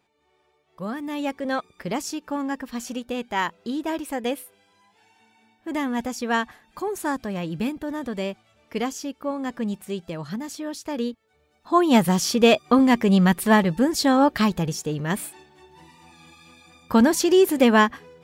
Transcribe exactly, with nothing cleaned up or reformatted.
ご案内役の暮らし工学ファシリテーター飯田理沙です。普段私はコンサートやイベントなどでクラシック音楽についてお話をしたり、本や雑誌で音楽にまつわる文章を書いたりしています。このシリーズでは